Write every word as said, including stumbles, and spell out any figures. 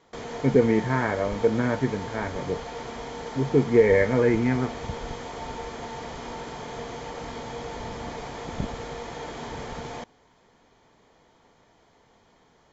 มันจะมีท่าแล้วมันเป็นหน้าที่เป็นท่าแบบรู้สึกแย่อะไรเงี้ยแบบ